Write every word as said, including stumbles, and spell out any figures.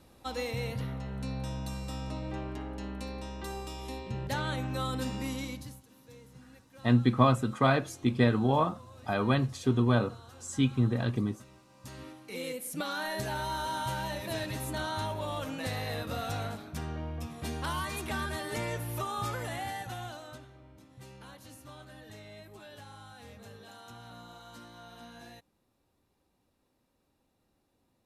And because the tribes declared war, I went to the well, seeking the alchemist. It's my life and it's now or never. I ain't gonna live forever. I just wanna live while I'm alive.